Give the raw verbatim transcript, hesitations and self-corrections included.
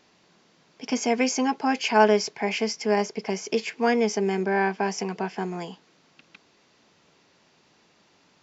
because every Singapore child is precious to us because each one is a member of our Singapore family.